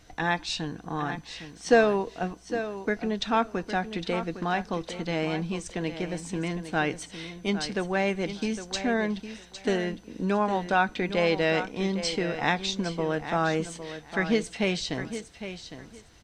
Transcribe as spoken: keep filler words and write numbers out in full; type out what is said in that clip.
action on. Action so, uh, so we're going to talk uh, with Doctor David with Michael Doctor today, David and he's going to give us some insights into the way that he's turned the normal doctor data into actionable advice for his patients.